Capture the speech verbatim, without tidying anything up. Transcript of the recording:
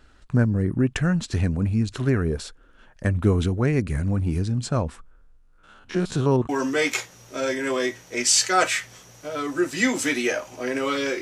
Memory returns to him when he is delirious, and goes away again when he is himself. Just as old... Or make, uh, you know, a, a Scotch uh, review video, you know, a